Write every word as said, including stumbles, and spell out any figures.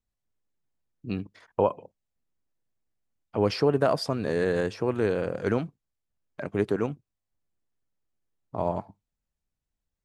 مم. هو هو الشغل ده اصلا آه، شغل آه، علوم، يعني كلية علوم. اه.